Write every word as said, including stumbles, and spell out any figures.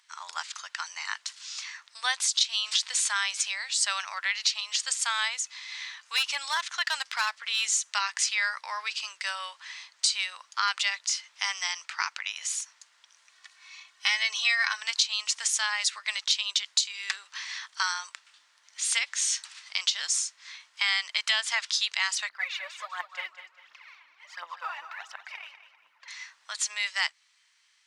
I'll left click on that. Let's change the size here. So in order to change the size, we can left click on the properties box here, or we can go to object and then properties. And in here I'm going to change the size. We're going to change it to um, six inches, and it does have keep aspect ratio selected, so we'll go ahead and press OK. Let's move that